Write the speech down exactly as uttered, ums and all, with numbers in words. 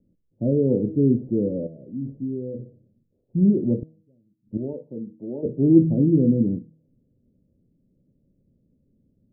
还有这个一些虚，我薄很薄薄如蝉翼的那种